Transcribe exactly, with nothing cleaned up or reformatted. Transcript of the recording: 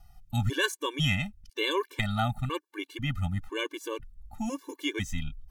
অভিলাষ টমীয়ে তেওঁৰ খেলনাওখনত পৃথিৱী ভ্ৰমি ফুৰাৰ পিছত খুব সুখী হৈছিল।